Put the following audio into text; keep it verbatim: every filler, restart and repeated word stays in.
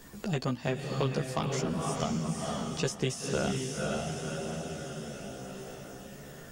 I don't have other functions than just this uh,